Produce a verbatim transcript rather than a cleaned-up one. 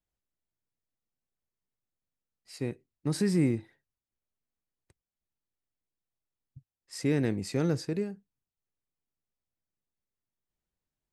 Sí. No sé si sigue en emisión la serie.